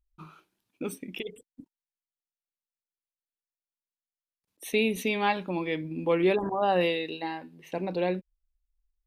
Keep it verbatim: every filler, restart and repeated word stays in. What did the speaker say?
No sé qué. Sí, sí, mal, como que volvió la moda de, la, de ser natural.